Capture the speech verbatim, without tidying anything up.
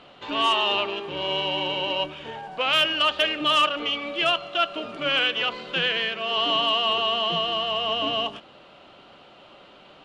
Saluto, bella se il mar mi inghiotta tu vedi a sera.